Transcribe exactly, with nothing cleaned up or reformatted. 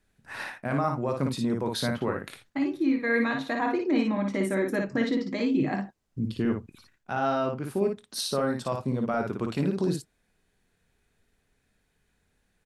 Emma, welcome to New Books Network. Thank you very much for having me, Monteza. It's a pleasure to be here. Thank you. Uh, before starting talking about the book, can you please